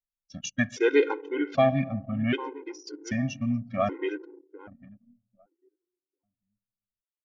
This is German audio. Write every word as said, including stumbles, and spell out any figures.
Spezielle Acrylfarbe und benötigt bis zu zehn Stunden für ein Bild.